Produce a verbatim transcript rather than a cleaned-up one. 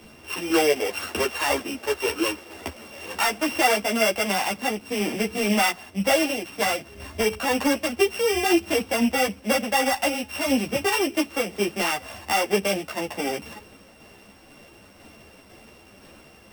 Officials, I know are going to attempt to resume their daily flights with Concorde, but did you notice on board whether there were any changes? Is there any differences now uh, within Concorde?